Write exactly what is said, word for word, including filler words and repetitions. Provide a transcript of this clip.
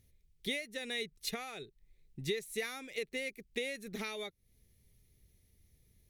के जनैत छल जे श्याम एतेक तेज धावक